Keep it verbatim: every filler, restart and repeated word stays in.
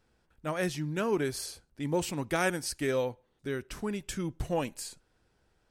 Now, as you notice, the emotional guidance scale, there are twenty-two points.